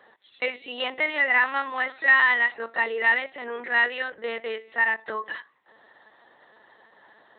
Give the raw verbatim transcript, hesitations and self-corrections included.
El siguiente diagrama muestra a las localidades en un radio de de Saratoga.